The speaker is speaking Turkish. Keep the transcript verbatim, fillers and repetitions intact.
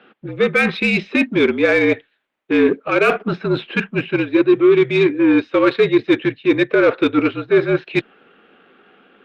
Ve ben şeyi hissetmiyorum yani e, Arap mısınız, Türk müsünüz ya da böyle bir e, savaşa girse Türkiye ne tarafta durursunuz derseniz ki